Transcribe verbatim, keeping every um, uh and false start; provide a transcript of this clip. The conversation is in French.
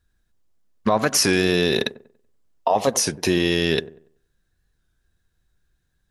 Bah, en fait, c'est, en fait, c'était,